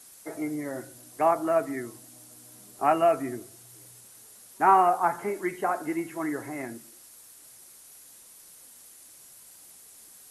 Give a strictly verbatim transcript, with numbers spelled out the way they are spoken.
in here. God love you. I love you. Now, I can't reach out and get each one of your hands.